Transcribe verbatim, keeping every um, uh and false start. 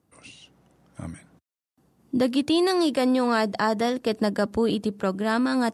Amen. Dagiti nangyiganyo nga ad-adal ket nagapu iti programa nga